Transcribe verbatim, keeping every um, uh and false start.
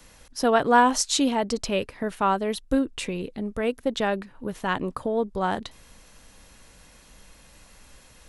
So at last she had to take her father's boot tree and break the jug with that in cold blood.